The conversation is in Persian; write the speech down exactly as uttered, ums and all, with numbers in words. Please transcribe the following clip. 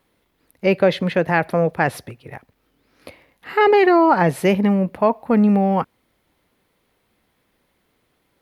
ای کاش میشد حرفمو پس بگیرم. همه را از ذهنمون پاک کنیم و